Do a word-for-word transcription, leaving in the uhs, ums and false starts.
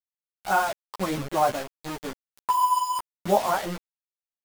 uh, Queen Live Aid. What I